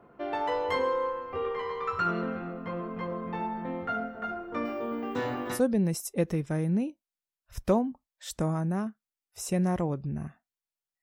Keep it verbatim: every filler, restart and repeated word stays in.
Особенность этой войны в том, что она всенародна.